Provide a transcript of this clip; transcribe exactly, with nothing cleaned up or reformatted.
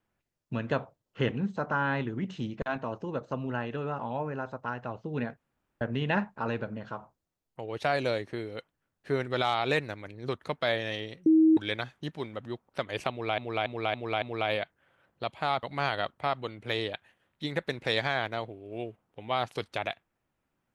เหมือนกับเห็นสไตล์หรือวิถีการต่อสู้แบบซามูไรด้วยว่าอ๋อเวลาสไตล์ต่อสู้เนี่ยแบบนี้นะอะไรแบบเนี้ยครับโอ้ใช่เลยคือคือเวลาเล่นอ่ะเหมือนหลุดเข้าไปในญี่ปุ่นเลยนะญี่ปุ่นแบบยุคสมัยซามูไรมูไรมูไรมูไรมูไรอ่ะแล้วภาพมากๆอ่ะภาพบนเพลย์อ่ะยิ่งถ้าเป็นเพลย์ห้านะโอ้โหผมว่าสุดจัดอ่ะ